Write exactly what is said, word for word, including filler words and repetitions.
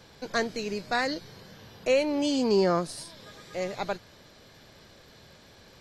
Antigripal en niños. Eh, a partir